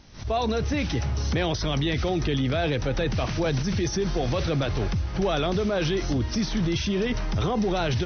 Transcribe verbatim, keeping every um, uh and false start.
Sport nautique. Mais on se rend bien compte que l'hiver est peut-être parfois difficile pour votre bateau. Toile endommagée ou tissu déchiré, rembourrage de